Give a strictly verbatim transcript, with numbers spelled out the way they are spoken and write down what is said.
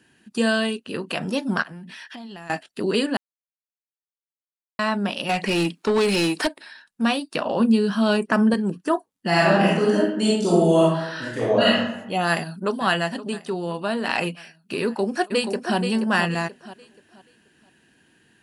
chơi, kiểu, cảm giác mạnh hay là chủ yếu là ba mẹ thì tui thì thích mấy chỗ như hơi tâm linh một chút, là ba mẹ tui thích đi chùa. Đi chùa hả? Yeah, đúng rồi, là thích đi chùa với lại, kiểu, cũng thích đi chụp hình nhưng mà là